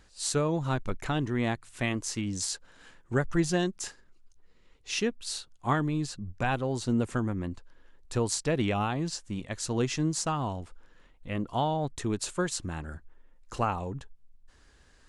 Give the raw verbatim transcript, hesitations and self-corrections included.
So hypochondriac fancies represent ships, armies, battles in the firmament, till steady eyes the exhalations solve, and all to its first matter, cloud,